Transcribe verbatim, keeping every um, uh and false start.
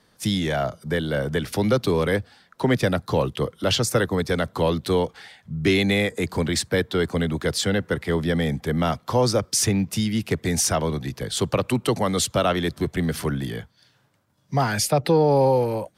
zia del, del fondatore, come ti hanno accolto? Lascia stare come ti hanno accolto bene e con rispetto e con educazione, perché ovviamente, ma cosa sentivi che pensavano di te, soprattutto quando sparavi le tue prime follie? Ma è stato